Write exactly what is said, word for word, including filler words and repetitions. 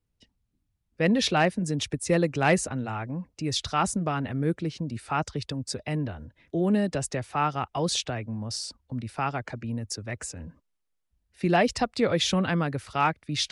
Wendeschleifen sind spezielle Gleisanlagen, die es Straßenbahnen ermöglichen, die Fahrtrichtung zu ändern, ohne dass der Fahrer aussteigen muss, um die Fahrerkabine zu wechseln. Vielleicht habt ihr euch schon einmal gefragt, wie